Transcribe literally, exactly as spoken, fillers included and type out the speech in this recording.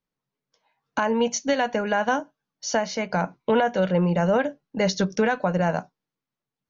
Al mig de la teulada s'aixeca una torre mirador d'estructura quadrada.